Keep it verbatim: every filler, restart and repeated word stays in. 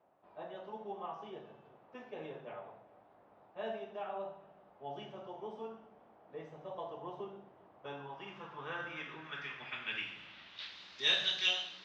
أن يتركوا معصية، تلك هي الدعوة. هذه الدعوة وظيفة الرسل، ليس فقط الرسل، بل وظيفة هذه الأمة المحمدية، لأنك